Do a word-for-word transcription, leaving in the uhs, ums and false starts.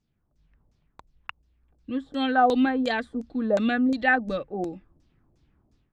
Nusrɔ̃lawo meyia suku le memliɖagbe o.